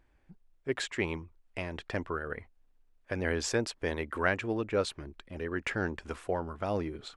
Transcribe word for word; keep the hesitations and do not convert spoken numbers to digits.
extreme, and temporary, and there has since been a gradual adjustment and a return to the former values.